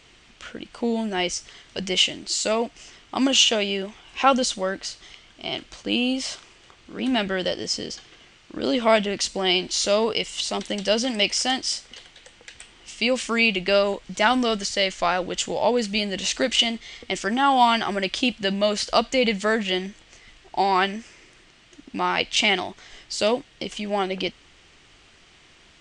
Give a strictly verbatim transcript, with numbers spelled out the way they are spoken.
pretty cool, nice addition. So I'm going to show you how this works, and please remember that this is really hard to explain, so if something doesn't make sense, feel free to go download the save file, which will always be in the description. And for now on, I'm going to keep the most updated version on my channel. So if you want to get